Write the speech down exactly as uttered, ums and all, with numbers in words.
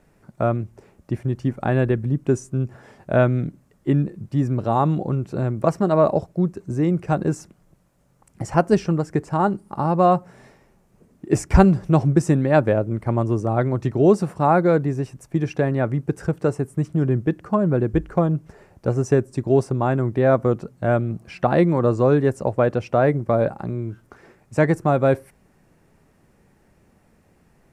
Ähm, definitiv einer der beliebtesten ähm, in diesem Rahmen. Und ähm, was man aber auch gut sehen kann, ist, es hat sich schon was getan, aber es kann noch ein bisschen mehr werden, kann man so sagen. Und die große Frage, die sich jetzt viele stellen, ja, wie betrifft das jetzt nicht nur den Bitcoin? Weil der Bitcoin, das ist jetzt die große Meinung, der wird ähm, steigen oder soll jetzt auch weiter steigen, weil, an, ich sage jetzt mal, weil